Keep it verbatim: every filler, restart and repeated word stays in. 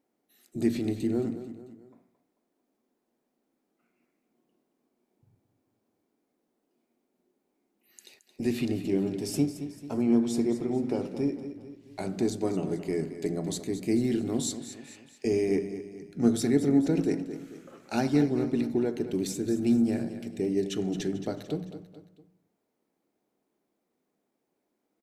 Definitivamente. Definitivamente sí. A mí me gustaría preguntarte, antes, bueno, de que tengamos que, que irnos, eh, me gustaría preguntarte, ¿hay alguna película que tuviste de niña que te haya hecho mucho impacto?